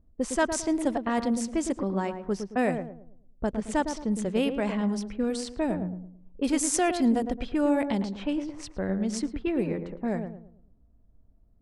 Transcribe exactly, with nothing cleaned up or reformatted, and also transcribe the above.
The substance of Adam's physical life was earth, but the substance of Abraham was pure sperm. It is certain that the pure and chaste sperm is superior to earth.